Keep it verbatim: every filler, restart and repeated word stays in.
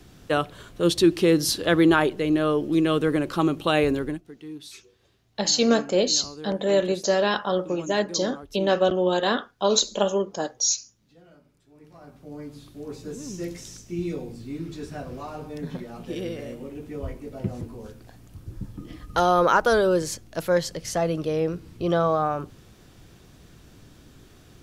Uh, those two kids, every night, they know, we know they're going to come and play and they're going to produce. Així mateix, en realitzarà el buidatge i n'avaluarà els resultats. twenty-five points, four assists, six steals. You just had a lot of energy out there today. What did it feel like to get back on the court? Um, I thought it was a first exciting game. You know, um,